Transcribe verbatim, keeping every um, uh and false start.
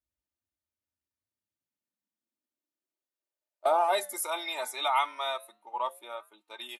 آه عايز تسألني أسئلة عامة في الجغرافيا، في التاريخ،